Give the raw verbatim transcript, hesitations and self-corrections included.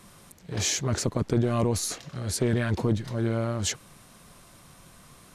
és megszakadt egy olyan rossz szériánk, hogy, hogy